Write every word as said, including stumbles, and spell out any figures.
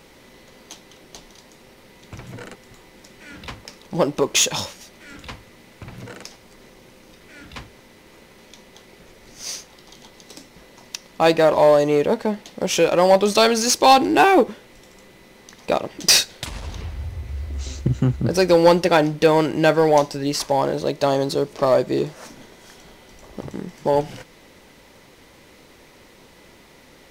One bookshelf. I got all I need. Okay. Oh shit, I don't want those diamonds to spawn. No! Got them. It's like the one thing I don't never want to despawn is like diamonds or private. Um, well.